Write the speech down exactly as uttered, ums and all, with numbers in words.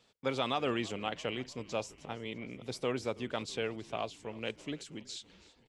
there's another reason, actually. It's not just, I mean, the stories that you can share with us from Netflix, which